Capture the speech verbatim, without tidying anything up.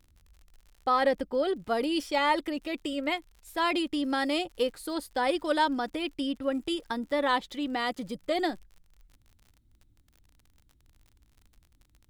भारत कोल बड़ी शैल क्रिकट टीम ऐ। साढ़ी टीमा ने इक सौ सताई कोला मते टी ट्वेंटी अंतर्राश्ट्री मैच जित्ते न।